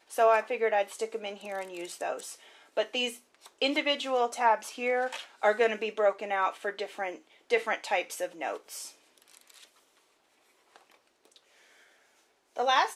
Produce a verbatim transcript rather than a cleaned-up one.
So I figured I'd stick them in here and use those. But these individual tabs here are going to be broken out for different different types of notes. The last